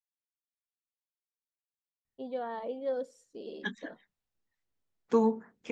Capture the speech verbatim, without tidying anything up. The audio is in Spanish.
Y yo, ay, Diosito. Tú,